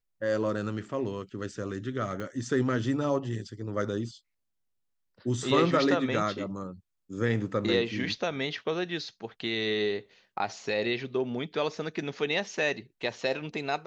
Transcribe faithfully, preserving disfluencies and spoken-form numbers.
É, Lorena me falou que vai ser a Lady Gaga. E você imagina a audiência que não vai dar isso? Os E é fãs da Lady Gaga, justamente mano, vendo E também é que. justamente por causa disso, porque a série ajudou muito ela, sendo que não foi nem a série, que a série não tem nada